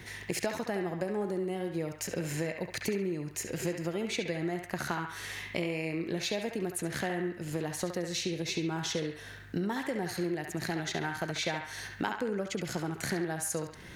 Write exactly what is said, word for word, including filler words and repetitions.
לפתוח אותה עם הרבה מאוד אנרגיות ואופטימיות ודברים שבאמת ככה לשבת עם עצמכם ולעשות איזושהי רשימה של מה אתם מאחלים לעצמכם לשנה החדשה, מה הפעולות שבכוונתכם לעשות.